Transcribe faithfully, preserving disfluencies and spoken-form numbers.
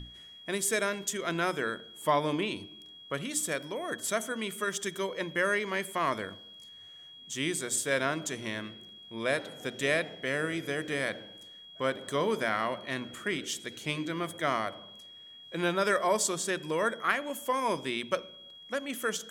And he said unto another, Follow me. But he said, Lord, suffer me first to go and bury my father. Jesus said unto him, Let the dead bury their dead, but go thou and preach the kingdom of God. And another also said, Lord, I will follow thee, but let me first